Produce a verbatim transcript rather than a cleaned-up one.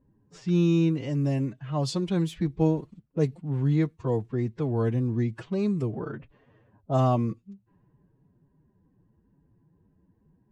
scene, and then how sometimes people like reappropriate the word and reclaim the word. Um,